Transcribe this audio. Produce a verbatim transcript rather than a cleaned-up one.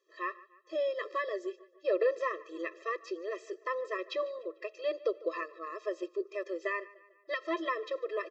Khác, thế lạm phát là gì? Hiểu đơn giản thì lạm phát chính là sự tăng giá chung một cách liên tục của hàng hóa và dịch vụ theo thời gian. Lạm phát làm cho một loại